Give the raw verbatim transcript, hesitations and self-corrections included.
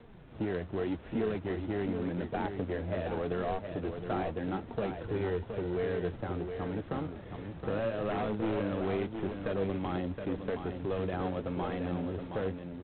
etheric, where you feel like you're hearing them in the back of your head, or they're off to the side. They're not quite clear as to where the sound is coming from. So that allows you in a way to settle the mind, to start to slow down with the mind and start